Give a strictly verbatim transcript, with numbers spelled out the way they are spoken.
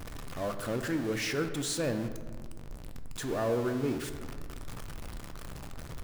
our country was sure to send to our relief.